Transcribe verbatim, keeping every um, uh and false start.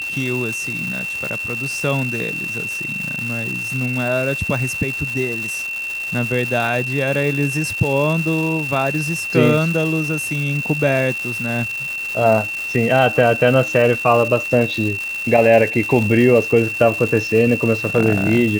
kill, assim, né? Tipo, era a produção deles, assim, né? Mas não era, tipo, a respeito deles. Na verdade, era eles expondo vários escândalos, sim, assim, encobertos, né? Ah, sim. Ah, até, até na série fala bastante de galera que cobriu as coisas que estavam acontecendo e começou a fazer é. vídeo.